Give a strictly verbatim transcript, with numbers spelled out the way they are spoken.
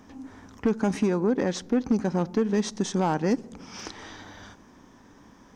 Klukkan fjögur er spurningaþáttur Veistu svarið?